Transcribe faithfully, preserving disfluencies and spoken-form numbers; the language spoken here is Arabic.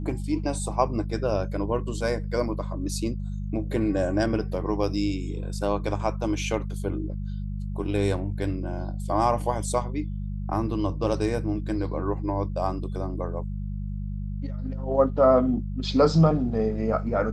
ممكن في ناس صحابنا كده كانوا برضو زيك كده متحمسين. ممكن نعمل التجربة دي سوا كده، حتى مش شرط في, ال... في الكلية. ممكن فأنا أعرف واحد صاحبي عنده النضارة ديت، ممكن نبقى نروح نقعد عنده كده نجربها. يعني هو انت مش لازما يعني